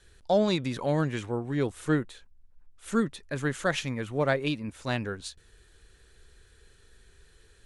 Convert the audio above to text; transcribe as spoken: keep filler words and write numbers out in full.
Only these oranges were real fruit. Fruit as refreshing as what I ate in Flanders.